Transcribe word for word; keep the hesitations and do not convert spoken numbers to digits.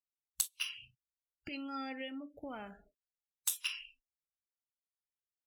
Pingo remo kwar.